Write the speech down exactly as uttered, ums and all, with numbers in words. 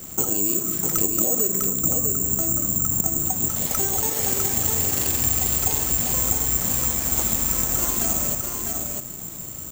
Ini truk mobil, truk mobil.